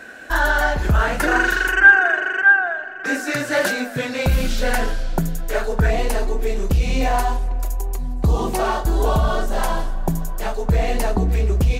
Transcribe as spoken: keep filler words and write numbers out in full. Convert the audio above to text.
This is a definition ya kupenda kupindukia, kufa kuoza ya kupenda kupindukia.